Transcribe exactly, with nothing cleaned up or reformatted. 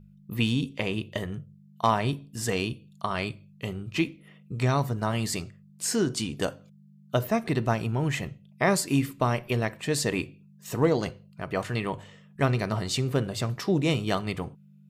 V A N I Z I N G galvanizing 刺激的 affected by emotion as if by electricity thrilling 啊，表示那种让你感到很兴奋的像触电一样那种